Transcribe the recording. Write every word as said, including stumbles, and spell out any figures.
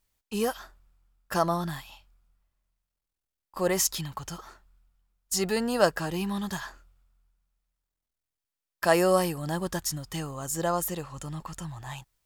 いや、構わない。コレスキのこと、自分には軽いものだ。か弱い女子たちの手を煩わせるほどのこともない。